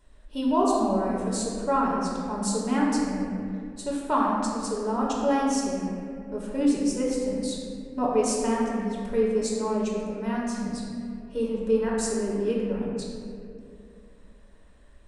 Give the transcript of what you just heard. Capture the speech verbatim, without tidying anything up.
He was moreover surprised on surmounting to find that a large glacier, of whose existence, notwithstanding his previous knowledge of the mountains, he had been absolutely ignorant,